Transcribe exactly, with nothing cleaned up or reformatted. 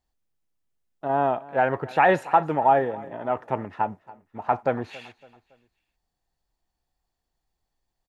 اه يعني ما كنتش عايز حد معين يعني اكتر من حد، ما حتى مش.